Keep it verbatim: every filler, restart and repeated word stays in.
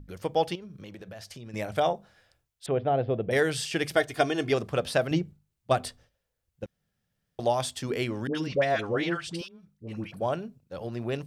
good football team, maybe the best team in the N F L. So it's not as though the Bears should expect to come in and be able to put up seventy, but the loss to a really bad Raiders team in week one, the only win